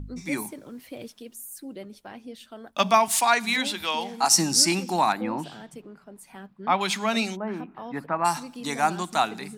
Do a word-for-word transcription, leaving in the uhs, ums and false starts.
Un bisschen unfair, ich gebe es zu, denn ich war hier schon about five years ago. Hace cinco años, I was running late. Yo estaba llegando tarde.